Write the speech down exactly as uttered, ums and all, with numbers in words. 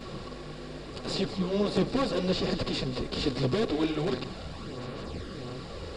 سيبوز ان شي حد كيشد كيشد البيض ولا الولد